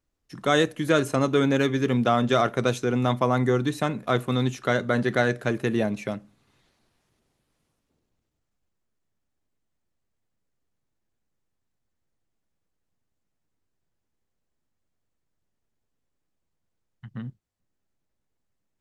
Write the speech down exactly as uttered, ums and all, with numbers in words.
Şu gayet güzel. Sana da önerebilirim. Daha önce arkadaşlarından falan gördüysen iPhone on üç gay- bence gayet kaliteli yani şu an. Hı hı.